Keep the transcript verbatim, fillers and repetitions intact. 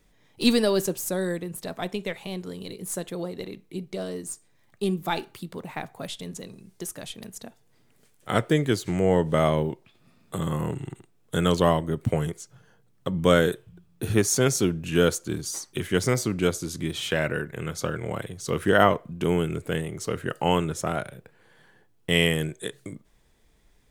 Even though it's absurd and stuff, I think they're handling it in such a way that it, it does invite people to have questions and discussion and stuff. I think it's more about, um, and those are all good points, but his sense of justice, if your sense of justice gets shattered in a certain way, so if you're out doing the thing, so if you're on the side, and it,